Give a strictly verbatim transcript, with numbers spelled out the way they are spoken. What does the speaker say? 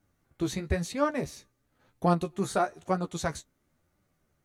tus intenciones. Cuando tus, cuando tus acciones